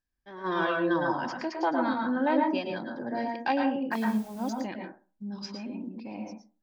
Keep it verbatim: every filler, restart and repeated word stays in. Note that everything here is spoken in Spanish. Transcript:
Ay, no, es que esto no, no lo entiendo, de verdad. Hay, hay unos que no sé ni qué es.